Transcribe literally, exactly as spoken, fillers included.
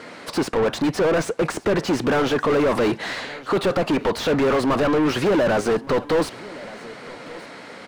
społecznicy oraz eksperci z branży kolejowej. Choć o takiej potrzebie rozmawiano już wiele razy, to to